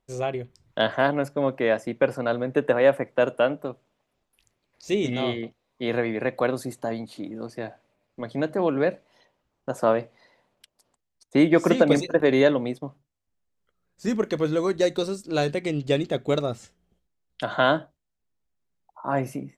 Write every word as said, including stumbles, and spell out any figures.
necesario. Ajá, no es como que así personalmente te vaya a afectar tanto. Sí, no. Y, y revivir recuerdos sí está bien chido, o sea, imagínate volver, la suave. Sí, yo creo Sí, pues también sí, preferiría lo mismo. sí, porque pues luego ya hay cosas, la neta, que ya ni te acuerdas. Ajá. Ay, sí.